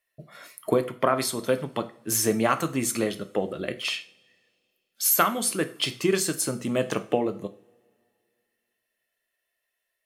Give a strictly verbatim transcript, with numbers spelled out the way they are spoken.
което прави съответно пък Земята да изглежда по-далеч, само след четирийсет сантиметра полет в